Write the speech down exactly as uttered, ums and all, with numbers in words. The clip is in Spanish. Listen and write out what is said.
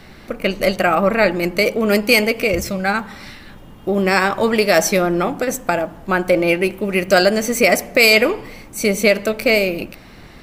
porque el, el trabajo realmente uno entiende que es una, una obligación, ¿no? Pues para mantener y cubrir todas las necesidades, pero sí es cierto que